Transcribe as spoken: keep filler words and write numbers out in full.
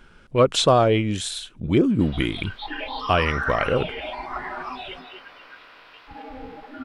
"What size will you be?" I inquired.